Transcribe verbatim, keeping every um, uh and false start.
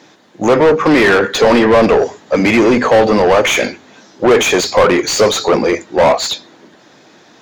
Liberal Premier Tony Rundle immediately called an election, which his party subsequently lost.